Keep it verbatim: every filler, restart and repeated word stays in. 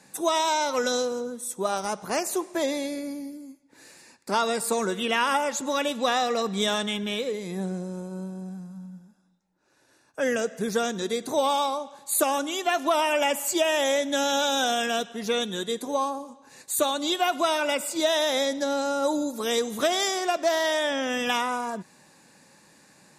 Soir le soir après souper, traversons le village pour aller voir leur bien-aimé. Le plus jeune des trois s'en y va voir la sienne. Le plus jeune des trois s'en y va voir la sienne. Ouvrez, ouvrez la belle.